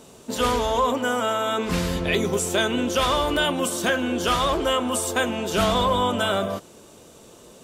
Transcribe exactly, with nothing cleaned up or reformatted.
جانم ای حسین جانم، حسین جانم، حسین جانم.